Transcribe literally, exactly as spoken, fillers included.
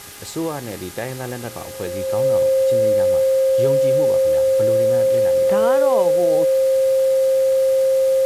အစိုးရနဲ့ဒီတိုင်းသားလက်နက်ကောင်အဖွဲ့အစည်းကောင်းဆောင်အချင်းချင်းကြားမှာယုံကြည်မှုပါခင်ဗျာဘယ်လိုတွေများပြင်လာလဲဒါကတော့ဟို